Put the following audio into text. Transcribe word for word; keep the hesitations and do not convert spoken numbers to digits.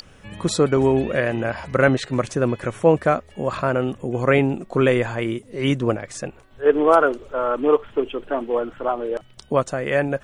kusoo dhawow barnaamijka martida mikrofoonka waxaanan ugu horeyn ku leeyahay ciid wanaagsan. ciid mubaarak meel kastoo joogtaanba waan salaamaya. waa tahay